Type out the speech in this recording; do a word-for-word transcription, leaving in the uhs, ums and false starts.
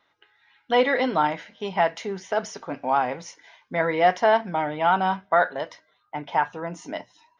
Later in life he had two subsequent wives, Marietta Mariana Bartlett and Catherine Smith.